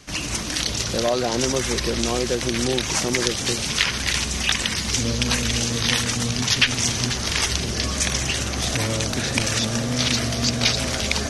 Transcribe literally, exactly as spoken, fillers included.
There are all the animals right here. Now it has been moved to some other place.